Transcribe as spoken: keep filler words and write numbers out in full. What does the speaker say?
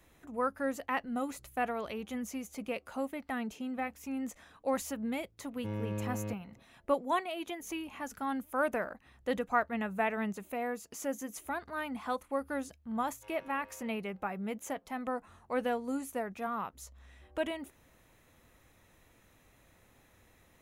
Workers at most federal agencies to get COVID nineteen vaccines or submit to weekly testing. But one agency has gone further. The Department of Veterans Affairs says its frontline health workers must get vaccinated by mid-September or they'll lose their jobs. But in